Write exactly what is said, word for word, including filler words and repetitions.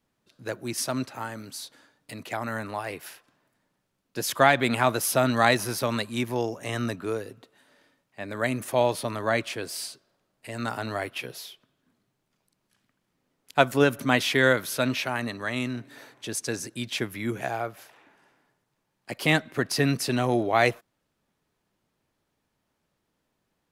that we sometimes encounter in life, describing how the sun rises on the evil and the good, and the rain falls on the righteous and the unrighteous. I've lived my share of sunshine and rain, just as each of you have. I can't pretend to know why